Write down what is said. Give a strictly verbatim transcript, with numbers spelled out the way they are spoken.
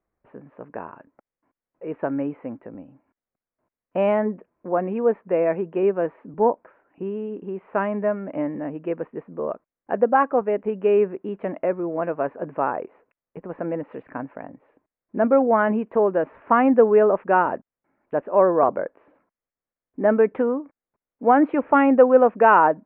presence of God. It's amazing to me. And when he was there, he gave us books. He he signed them, and uh, he gave us this book. At the back of it, he gave each and every one of us advice. It was a ministers' conference. Number one, he told us, find the will of God. That's Oral Roberts. Number two, once you find the will of God,